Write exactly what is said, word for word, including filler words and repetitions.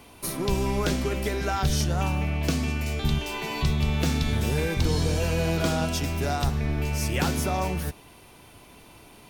Su è quel che lascia, e dove la città si alza un